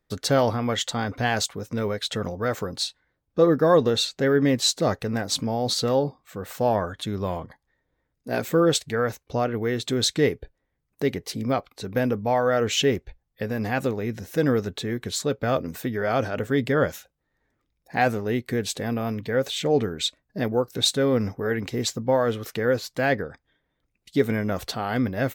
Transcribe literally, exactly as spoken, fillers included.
to tell how much time passed with no external reference, but regardless, they remained stuck in that small cell for far too long. At first, Gareth plotted ways to escape. They could team up to bend a bar out of shape, and then Hatherley, the thinner of the two, could slip out and figure out how to free Gareth. Hatherley could stand on Gareth's shoulders and work the stone where it encased the bars with Gareth's dagger. Given enough time and effort,